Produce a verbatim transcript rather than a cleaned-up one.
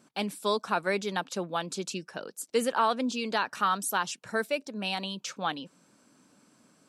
and full coverage in up to one to two coats. Visit olive and june dot com slash perfect manny twenty.